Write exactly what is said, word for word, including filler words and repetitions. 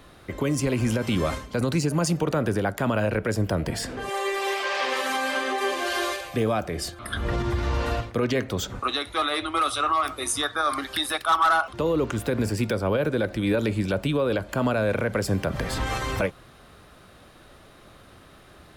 Frecuencia legislativa. Las noticias más importantes de la Cámara de Representantes. Debates. Proyectos. Proyecto de ley número cero noventa y siete de dos mil quince, Cámara. Todo lo que usted necesita saber de la actividad legislativa de la Cámara de Representantes. Fre-